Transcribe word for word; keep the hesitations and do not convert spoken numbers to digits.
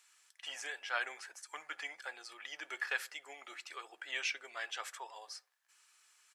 Diese Entscheidung setzt unbedingt eine solide Bekräftigung durch die Europäische Gemeinschaft voraus.